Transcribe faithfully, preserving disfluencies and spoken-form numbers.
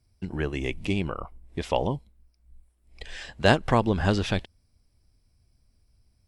isn't really a gamer. You follow? That problem has affected